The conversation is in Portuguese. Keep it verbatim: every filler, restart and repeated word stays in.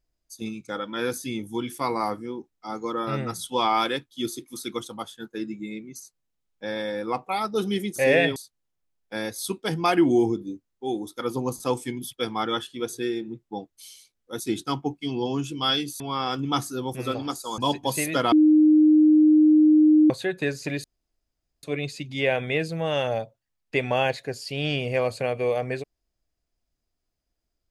Sim, cara, mas assim, vou lhe falar, viu? Agora, na Hum, sua área, que eu sei que você gosta bastante aí de games, é, lá pra é. dois mil e vinte e seis, é, Super Mario World. Pô, os caras vão lançar o filme do Super Mario, eu acho que vai ser muito bom. Vai ser, está um pouquinho longe, mas uma animação, vão fazer uma animação. Nossa, Não se, posso se eles, esperar. com certeza, se eles forem seguir a mesma temática, assim, relacionado à mesma